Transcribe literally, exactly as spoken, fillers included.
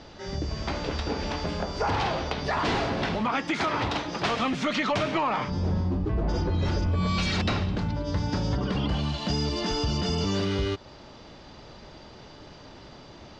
On m'arrête tes conneries! On est en train de fucker complètement, là!